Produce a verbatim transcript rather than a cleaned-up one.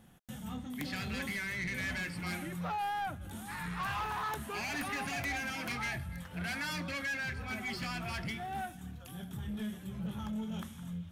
विशाल राठी आए हैं नए बैट्समैन और इसके साथ ही रन आउट हो गए रन आउट हो गए बैट्समैन विशाल राठी।